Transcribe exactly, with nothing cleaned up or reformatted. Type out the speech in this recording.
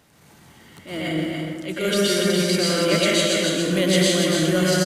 And it goes through, so the exercise you mentioned when you